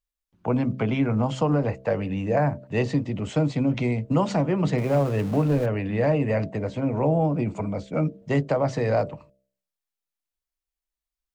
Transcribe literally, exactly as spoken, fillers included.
pone en peligro no solo la estabilidad de esa institución, sino que no sabemos el grado de vulnerabilidad y de alteración y robo de información de esta base de datos.